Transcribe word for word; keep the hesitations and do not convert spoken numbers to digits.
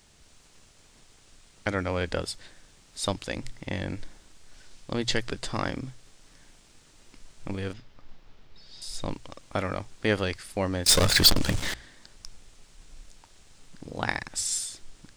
I don't know what it does. Something. And let me check the time. And we have some, I don't know. We have like four minutes left or something. Lass.